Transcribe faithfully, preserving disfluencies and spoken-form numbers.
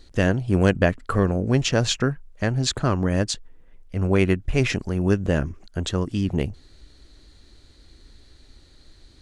Then he went back to Colonel Winchester and his comrades and waited patiently with them until evening.